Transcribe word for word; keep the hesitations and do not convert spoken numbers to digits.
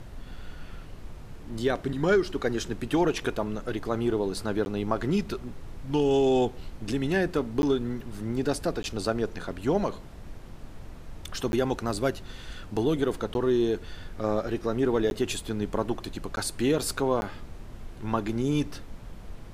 Я понимаю, что, конечно, пятерочка там рекламировалась, наверное, и Магнит, но для меня это было в недостаточно заметных объемах, чтобы я мог назвать блогеров, которые э, рекламировали отечественные продукты типа Касперского, Магнит,